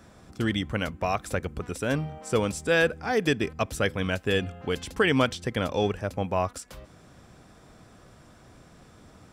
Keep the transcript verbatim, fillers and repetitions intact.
three D printed box I could put this in. So instead, I did the upcycling method, which pretty much taking an old headphone box,